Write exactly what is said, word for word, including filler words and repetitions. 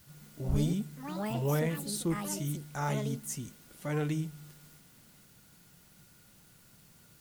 Oui, moi sorti Haïti. Finally,